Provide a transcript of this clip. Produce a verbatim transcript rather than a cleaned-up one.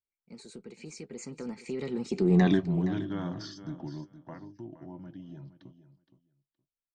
En su superficie presenta unas fibras longitudinales muy delgadas de color pardo o amarillento.